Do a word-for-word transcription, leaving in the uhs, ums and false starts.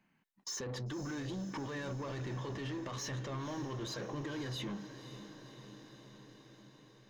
Cette double vie pourrait avoir été protégée par certains membres de sa congrégation.